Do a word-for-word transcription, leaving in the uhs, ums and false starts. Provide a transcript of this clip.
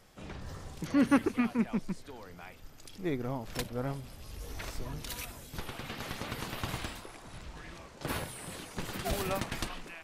Végre van fegyverem. Szóval.